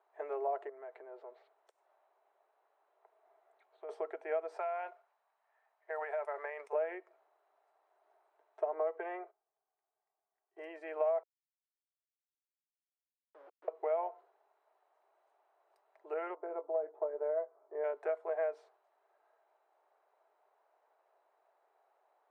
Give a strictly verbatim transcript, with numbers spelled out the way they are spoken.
and the locking mechanisms. So let's look at the other side. Here we have our main blade, thumb opening, easy lock, well, little bit of blade play there. Yeah, it definitely has